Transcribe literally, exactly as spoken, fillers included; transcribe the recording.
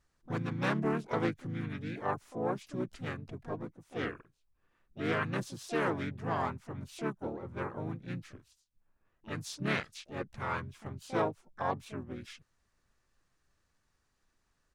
When the members of a community are forced to attend to public affairs, they are necessarily drawn from the circle of their own interests, and snatched at times from self-observation.